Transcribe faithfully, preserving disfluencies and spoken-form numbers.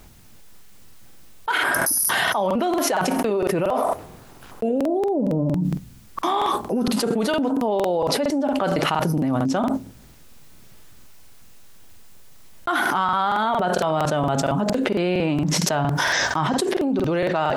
아, 언더더시 아직도 들어? 오, 오, 진짜 고전부터 최신작까지 다 듣네, 완전. 아, 아, 맞아, 맞아, 맞아. 핫쇼핑. 진짜. 아, 핫쇼핑도 노래가